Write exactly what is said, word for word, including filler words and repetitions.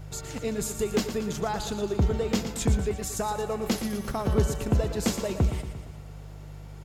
In a state of things rationally related to, they decided on a few Congress can legislate.